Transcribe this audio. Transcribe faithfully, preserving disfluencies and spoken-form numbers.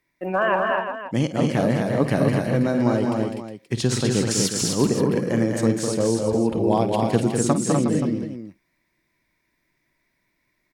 In that. Man, okay, okay, okay, okay. And then like, like it just like exploded, and it's like so cool to watch because it's something